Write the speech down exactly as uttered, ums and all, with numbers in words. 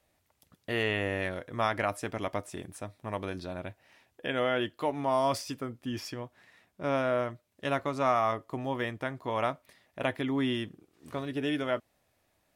E... ma grazie per la pazienza, una roba del genere. E noi eravamo commossi tantissimo. Uh, e la cosa commovente ancora era che lui, quando gli chiedevi dove